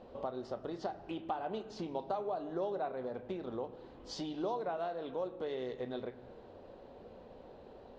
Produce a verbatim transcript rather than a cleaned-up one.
para el Saprissa, y para mí, si Motagua logra revertirlo, si logra dar el golpe en el